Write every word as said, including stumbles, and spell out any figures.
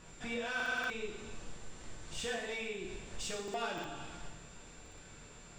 في آخر شهر شوال